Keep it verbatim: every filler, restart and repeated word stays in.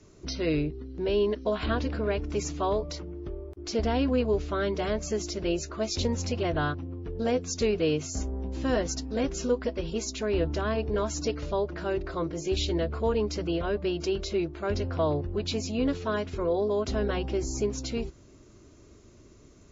to mean, or how to correct this fault? Today we will find answers to these questions together. Let's do this. First, let's look at the history of diagnostic fault code composition according to the O B D two protocol, which is unified for all automakers since two thousand.